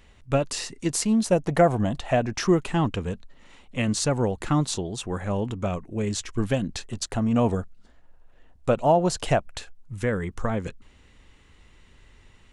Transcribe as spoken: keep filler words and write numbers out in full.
But it seems that the government had a true account of it, and several councils were held about ways to prevent its coming over. But all was kept very private.